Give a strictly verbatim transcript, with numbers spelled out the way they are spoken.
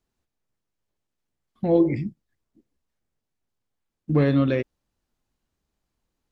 Ok. Bueno,